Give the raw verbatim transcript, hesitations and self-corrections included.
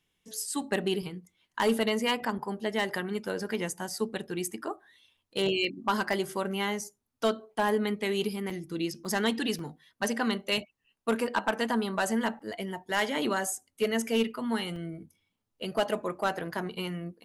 súper virgen. A diferencia de Cancún, Playa del Carmen y todo eso que ya está súper turístico, eh, Baja California es totalmente virgen el turismo. O sea, no hay turismo. Básicamente, porque aparte también vas en la, en la playa y vas, tienes que ir como en, en cuatro por cuatro, en, cami- en,